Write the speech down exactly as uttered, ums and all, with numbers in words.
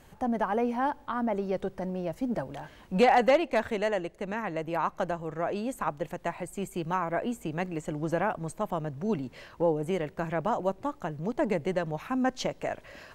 تعتمد عليها عملية التنمية في الدولة. جاء ذلك خلال الاجتماع الذي عقده الرئيس عبد الفتاح السيسي مع رئيس مجلس الوزراء مصطفى مدبولي ووزير الكهرباء والطاقة المتجددة محمد شاكر.